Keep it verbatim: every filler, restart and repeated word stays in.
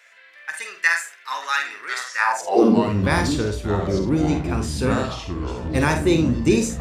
I think that's outlying risk that all investors will be really concerned. And I think this